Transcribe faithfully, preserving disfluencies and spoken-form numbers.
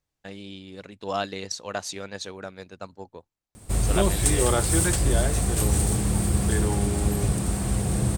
Hay rituales, oraciones seguramente tampoco. No, sí, Solamente oraciones sí hay, pero, pero